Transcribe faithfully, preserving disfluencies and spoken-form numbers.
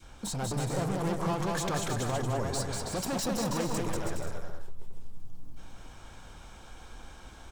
Listen, I believe every great project starts with the right voice. Let's make something great together.